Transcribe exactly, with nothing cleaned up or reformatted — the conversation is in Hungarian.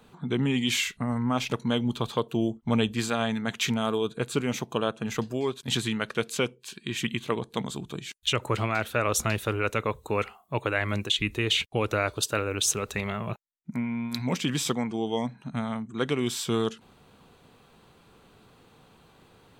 de mégis másnak megmutatható, van egy design, megcsinálod, egyszerűen sokkal látványosabb volt, és ez így megtetszett, és így itt ragadtam azóta is. És akkor, ha már felhasználni felületek, akkor akadálymentesítés. Hol találkoztál először a témával? Most így visszagondolva, legelőször